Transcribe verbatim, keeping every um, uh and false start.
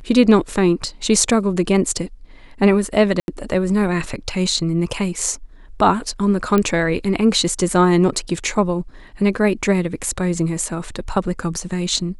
She did not faint, she struggled against it, and it was evident that there was no affectation in the case, but, on the contrary, an anxious desire not to give trouble, and a great dread of exposing herself to public observation.